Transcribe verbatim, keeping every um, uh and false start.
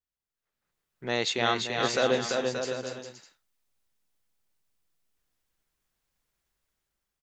ماشي يا عم، اسأل انت.